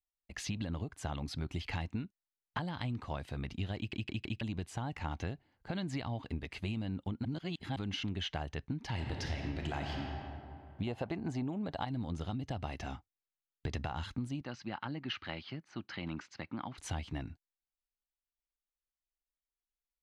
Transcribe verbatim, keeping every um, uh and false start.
flexiblen Rückzahlungsmöglichkeiten. Alle Einkäufe mit Ihrer Bezahlkarte können Sie auch in bequemen und nach Ihren Wünschen gestalteten Teilbeträgen begleichen. Wir verbinden Sie nun mit einem unserer Mitarbeiter. Bitte beachten Sie, dass wir alle Gespräche zu Trainingszwecken aufzeichnen.